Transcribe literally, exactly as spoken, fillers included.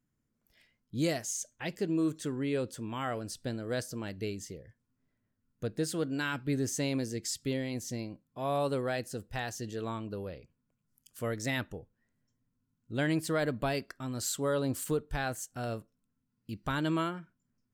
Yes, I could move to Rio tomorrow and spend the rest of my days here. But this would not be the same as experiencing all the rites of passage along the way. For example, learning to ride a bike on the swirling footpaths of Ipanema,